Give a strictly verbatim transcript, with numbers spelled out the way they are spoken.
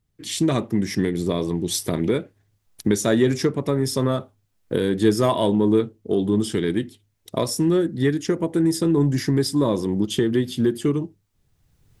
kişinin de hakkını düşünmemiz lazım bu sistemde. Mesela yeri çöp atan insana e, ceza almalı olduğunu söyledik. Aslında yeri çöp atan insanın onu düşünmesi lazım. Bu çevreyi kirletiyorum.